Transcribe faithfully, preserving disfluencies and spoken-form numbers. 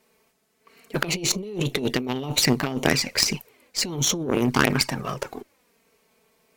joka siis nöyrtyy tämän lapsen kaltaiseksi, se on suurin taivasten valtakunta.